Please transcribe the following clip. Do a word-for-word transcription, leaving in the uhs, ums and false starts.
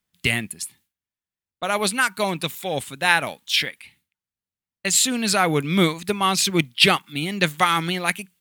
dentist. But I was not going to fall for that old trick. As soon as I would move, the monster would jump me and devour me like a